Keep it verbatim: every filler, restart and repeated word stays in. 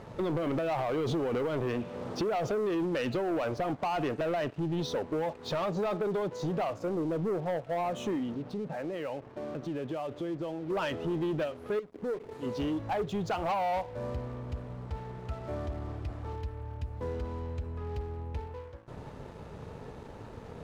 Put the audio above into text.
观众朋友们，大家好，又是我刘冠廷。极岛森林每周五晚上八点在 Line T V 首播。想要知道更多极岛森林的幕后花絮以及精彩内容，那记得就要追踪 Line T V 的 Facebook 以及 I G 账号哦。